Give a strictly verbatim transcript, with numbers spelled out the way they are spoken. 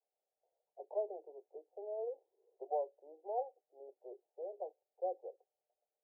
According to the dictionary, the word dismal means to faint like tragic.